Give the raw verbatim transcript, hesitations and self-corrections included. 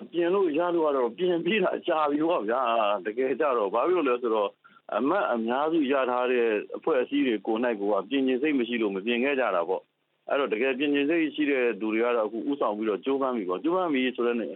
ပြင်လို့ရလို့ကတော့ပြင်ပြီးတာကြာပြီပေါ့ဗျာတကယ်ကြတော့ဘာဖြစ်လို့လဲဆိုတော့အမတ်အများစုရထားတဲ့အဖွဲ့အစည်းတွေကိုနိုင်ကိုကပြင်ကျင်စိတ်မရှိလို့မပြင်ခဲ့ကြတာပေါ့အဲ့တော့တကယ်ပြင်ကျင်စိတ်ရှိတဲ့သူတွေကတော့အခုဥဆောင်ပြီးတော့ကြိုးပမ်းပြီပေါ့ကြိုးပမ်းပြီဆိုတဲ့